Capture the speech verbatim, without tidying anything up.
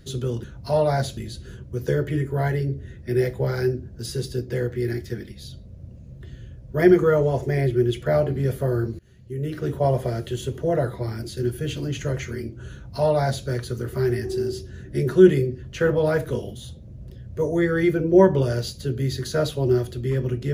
Ability, all aspects with therapeutic writing and equine assisted therapy and activities. Raymond Grail Wealth Management is proud to be a firm uniquely qualified to support our clients in efficiently structuring all aspects of their finances, including charitable life goals. But we are even more blessed to be successful enough to be able to give